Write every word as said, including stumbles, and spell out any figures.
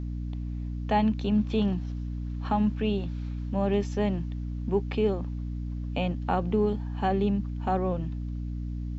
Tan Kim Ching, Humphrey Morrison Burkill and Abdul Halim Haron.